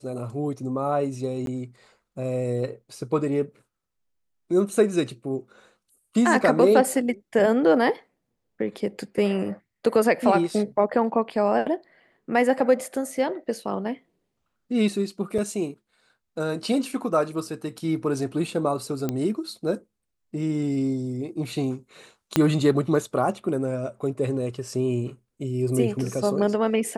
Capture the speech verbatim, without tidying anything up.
né, na rua e tudo mais, e aí é, você poderia, eu não sei dizer, tipo, Ah, acabou fisicamente, facilitando, né? Porque tu tem. Tu consegue falar com isso, qualquer um qualquer hora, mas acabou distanciando o pessoal, né? isso, isso, porque assim, ah, tinha dificuldade de você ter que, por exemplo, ir chamar os seus amigos, né? E, enfim, que hoje em dia é muito mais prático, né, na- com a internet, assim, e os meios de Sim, tu só manda comunicações. uma mensagem.